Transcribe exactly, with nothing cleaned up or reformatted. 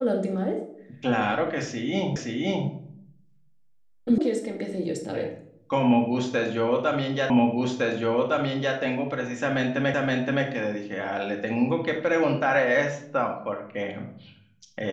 la última vez? Claro que sí, sí. ¿Quieres que empiece yo esta vez? Como gustes, yo también ya, como gustes, yo también ya tengo precisamente, me, precisamente me quedé, dije, ah, le tengo que preguntar esto, porque